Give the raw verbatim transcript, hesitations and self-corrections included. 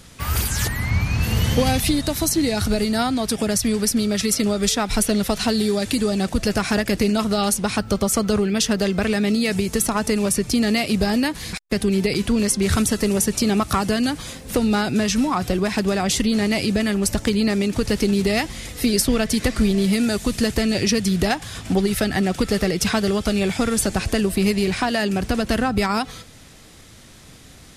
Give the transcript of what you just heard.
وفي تفاصيل أخبارنا، الناطق الرسمي باسم مجلس نواب الشعب حسن الفتحلي يؤكد أن كتلة حركة النهضة أصبحت تتصدر المشهد البرلماني بتسعة وستين نائبا، حركة نداء تونس بخمسة وستين مقعدا، ثم مجموعة الواحد والعشرين نائبا المستقلين من كتلة النداء في صورة تكوينهم كتلة جديدة، مضيفا أن كتلة الاتحاد الوطني الحر ستحتل في هذه الحالة المرتبة الرابعة